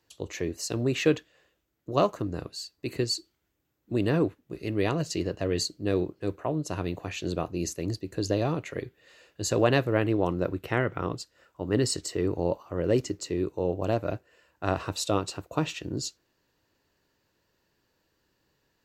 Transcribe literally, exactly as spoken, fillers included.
truths, and we should welcome those, because we know in reality that there is no no problem to having questions about these things, because they are true. And so whenever anyone that we care about or minister to or are related to or whatever uh, have started to have questions,